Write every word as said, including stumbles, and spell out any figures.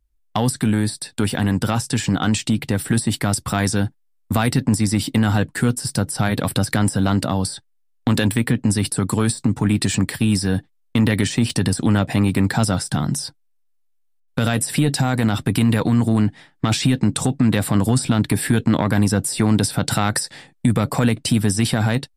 Ausgelöst durch einen drastischen Anstieg der Flüssiggaspreise weiteten sie sich innerhalb kürzester Zeit auf das ganze Land aus und entwickelten sich zur größten politischen Krise in der Geschichte des unabhängigen Kasachstans. Bereits vier Tage nach Beginn der Unruhen marschierten Truppen der von Russland geführten Organisation des Vertrags über kollektive Sicherheit